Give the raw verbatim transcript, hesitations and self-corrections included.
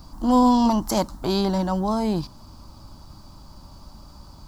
มึงมันเจ็ดปีเลยนะเว้ย